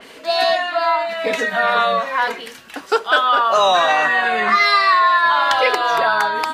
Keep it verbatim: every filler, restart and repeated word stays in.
Oh, happy. Oh, oh.